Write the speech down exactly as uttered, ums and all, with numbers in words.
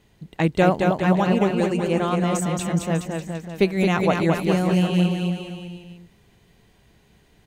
I don't, I, don't, I want you to really get on this in terms of figuring out what you're feeling.